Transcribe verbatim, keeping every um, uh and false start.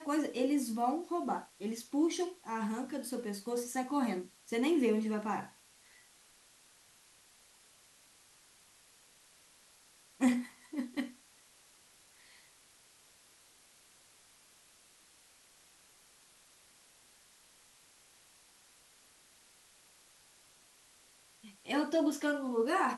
coisa, eles vão roubar. Eles puxam, arranca do seu pescoço e sai correndo. Você nem vê onde vai parar. Eu tô buscando um lugar